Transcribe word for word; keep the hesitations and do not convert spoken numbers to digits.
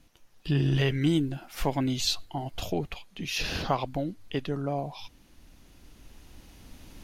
Les mines fournissent entre autres du charbon et de l'or.